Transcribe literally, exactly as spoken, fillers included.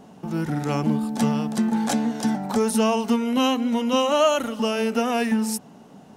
bir anıqtab, göz aldımdan munarlayda